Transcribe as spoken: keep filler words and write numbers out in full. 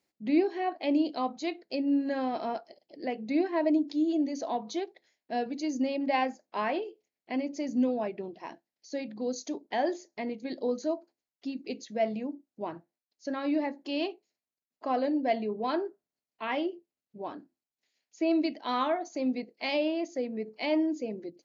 Do you have any object in uh, uh, like do you have any key in this object uh, which is named as I, and it says no, I don't have. So it goes to else and it will also keep its value one. So now you have k colon value one, I one. Same with R, same with A, same with N, same with